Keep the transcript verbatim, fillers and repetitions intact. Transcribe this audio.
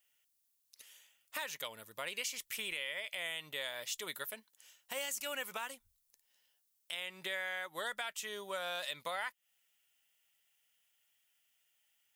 How's it going, everybody? This is Peter and uh, Stewie Griffin. Hey, how's it going, everybody? And uh, we're about to uh, embark